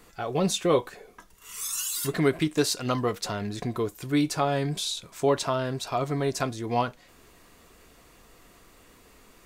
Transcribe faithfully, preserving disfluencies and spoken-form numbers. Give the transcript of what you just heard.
At one stroke, we can repeat this a number of times. You can go three times, four times, however many times you want.